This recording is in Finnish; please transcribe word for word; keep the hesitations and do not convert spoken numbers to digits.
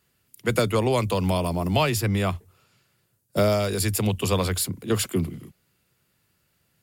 vetäytyä luontoon maalaamaan maisemia. Ää, ja sitten se muuttui sellaiseksi joksikin